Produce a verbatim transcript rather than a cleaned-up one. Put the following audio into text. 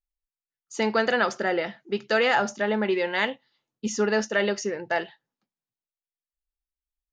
Se encuentra en Australia: Victoria, Australia Meridional y sur de Australia Occidental.